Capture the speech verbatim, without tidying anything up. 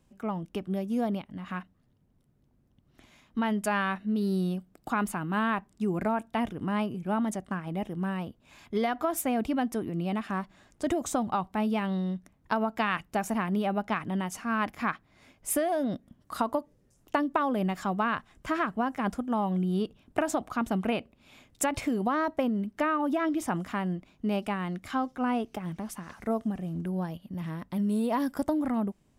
กล่องเก็บเนื้อเยื่อเนี่ยนะคะมันจะมีความสามารถอยู่รอดได้หรือไม่หรือว่ามันจะตายได้หรือไม่แล้วก็เซลล์ที่บรรจุอยู่นี้นะคะจะถูกส่งออกไปยังอวกาศจากสถานีอวกาศนานาชาติค่ะซึ่งเขาก็ตั้งเป้าเลยนะคะว่าถ้าหากว่าการทดลองนี้ประสบความสำเร็จจะถือว่าเป็นก้าวย่างที่สำคัญในการเข้าใกล้การรักษาโรคมะเร็งด้วยนะคะอันนี้ก็ต้องรอดู